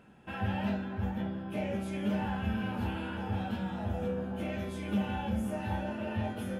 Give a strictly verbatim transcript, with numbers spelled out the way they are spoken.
Get you out, get you outside.